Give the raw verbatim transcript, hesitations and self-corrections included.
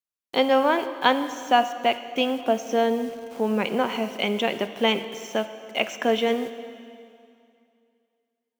And the one unsuspecting person who might not have enjoyed the planned excursion